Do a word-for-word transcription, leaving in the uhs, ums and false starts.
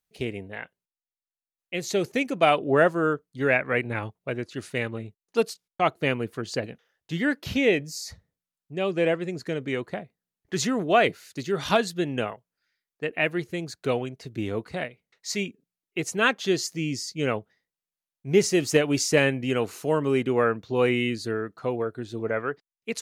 communicating that. And so think about wherever you're at right now, whether it's your family. Let's talk family for a second. Do your kids know that everything's going to be okay? Does your wife, does your husband know that everything's going to be okay? See, it's not just these, you know, missives that we send, you know, formally to our employees or coworkers or whatever. It's